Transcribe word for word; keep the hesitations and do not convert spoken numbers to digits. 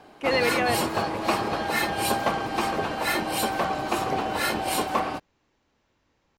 que debería haber.